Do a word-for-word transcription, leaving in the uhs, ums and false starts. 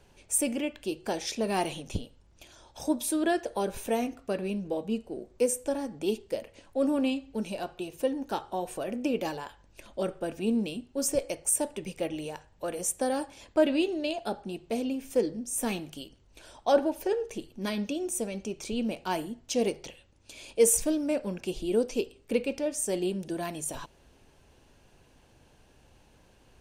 Cigarette के कश लगा रही थीं। खूबसूरत और फ्रैंक परवीन बॉबी को इस तरह देखकर उन्होंने उन्हें अपनी फिल्म का ऑफर दे डाला और परवीन ने उसे एक्सेप्ट भी कर लिया और इस तरह परवीन ने अपनी पहली फिल्म साइन की और वो फिल्म थी उन्नीस सौ तिहत्तर में आई चरित्र। इस फिल्म में उनके हीरो थे क्रिकेटर सलीम दुरानी साहब।